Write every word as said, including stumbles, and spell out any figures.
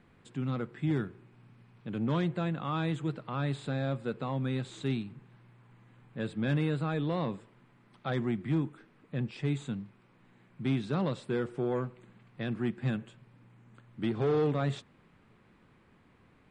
do not appear, and anoint thine eyes with eye salve, that thou mayest see. As many as I love, I rebuke and chasten. Be zealous, therefore, and repent. Behold, I